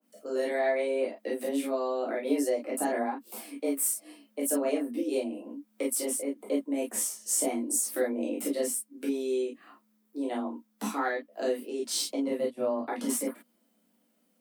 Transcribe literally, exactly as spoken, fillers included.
literary, visual, or music, et cetera. It's it's a way of being. It's just it, it makes sense for me to just be, you know, part of each individual artistic